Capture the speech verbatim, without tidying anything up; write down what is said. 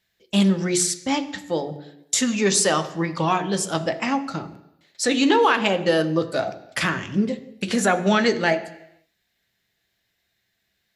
and respectful to yourself, regardless of the outcome. So, you know, I had to look up kind because I wanted like